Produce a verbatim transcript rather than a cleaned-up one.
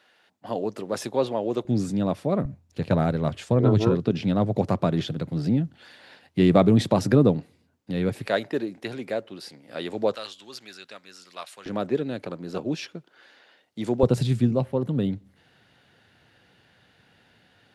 Uma outra, vai ser quase uma outra cozinha lá fora, que é aquela área lá de fora, né? Eu vou tirar Uhum. ela todinha lá, vou cortar a parede também da cozinha. E aí vai abrir um espaço grandão. E aí vai ficar inter- interligado tudo assim. Aí eu vou botar as duas mesas. Eu tenho a mesa lá fora de madeira, né? Aquela mesa rústica. E vou botar essa de vidro lá fora também.